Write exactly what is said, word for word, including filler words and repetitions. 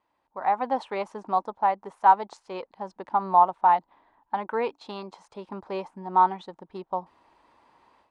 Wherever this race is multiplied, the savage state has become modified, and a great change has taken place in the manners of the people.